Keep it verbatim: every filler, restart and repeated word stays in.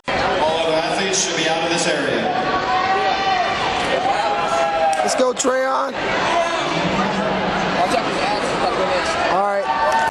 All other athletes should be out of this area. Let's go, Treyon. All right.